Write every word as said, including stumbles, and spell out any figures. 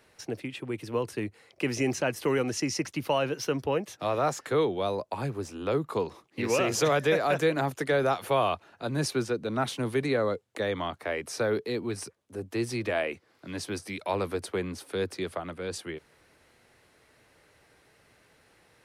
in a future week as well to give us the inside story on the C sixty-five at some point. Oh, that's cool. Well, I was local, you, you were. see, so I, did, I didn't have to go that far. And this was at the National Video Game Arcade. So it was the Dizzy Day, and this was the Oliver Twins thirtieth anniversary.